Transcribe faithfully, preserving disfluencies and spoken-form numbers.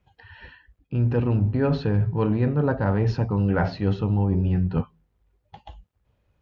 interrumpióse volviendo la cabeza con gracioso movimiento.